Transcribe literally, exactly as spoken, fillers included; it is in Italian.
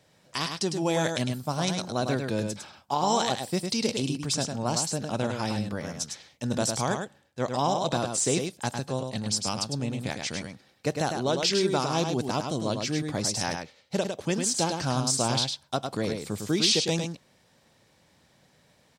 activewear, and fine leather goods, all at fifty to eighty percent less than other high-end brands. And the best part? They're all about safe, ethical, and responsible manufacturing. Get that luxury vibe without the luxury price tag. Hit up quince.com slash upgrade for free shipping